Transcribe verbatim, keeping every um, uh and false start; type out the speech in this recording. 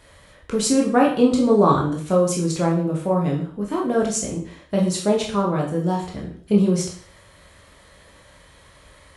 pursued right into Milan the foes he was driving before him, without noticing that his French comrades had left him, and he was